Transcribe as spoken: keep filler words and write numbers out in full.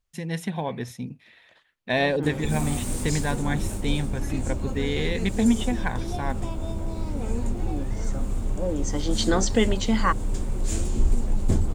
nesse hobby, assim. Eh, eu devia Uhum. realmente ter me dado mais tempo, assim, pra poder me permitir errar, sabe. Isso, é isso, a gente não se permite errar.